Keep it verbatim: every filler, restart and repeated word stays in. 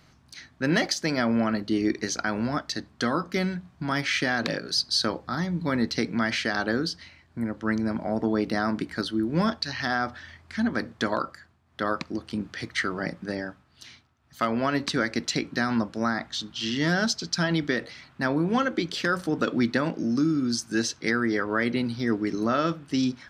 The next thing I want to do is I want to darken my shadows. So I'm going to take my shadows, I'm going to bring them all the way down because we want to have kind of a dark, dark looking picture right there. If I wanted to, I could take down the blacks just a tiny bit. Now we want to be careful that we don't lose this area right in here. We love the